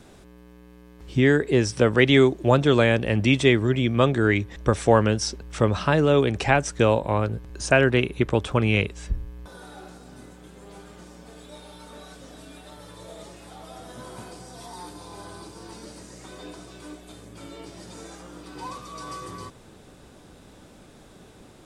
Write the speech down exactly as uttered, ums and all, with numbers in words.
Here is the Radio Wonderland and D J Rudy Mungery performance from High-Low in Catskill on Saturday, April twenty-eighth.